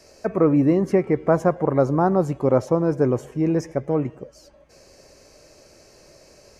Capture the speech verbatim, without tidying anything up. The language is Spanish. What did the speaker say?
Una providencia que pasa por las manos y corazones de los fieles católicos.